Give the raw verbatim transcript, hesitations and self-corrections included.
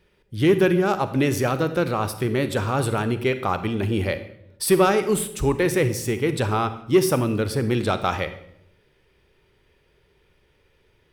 یہ دریا اپنے زیادہ تر راستے میں جہاز رانی کے قابل نہیں ہے سوائے اس چھوٹے سے حصے کے جہاں یہ سمندر سے مل جاتا ہے۔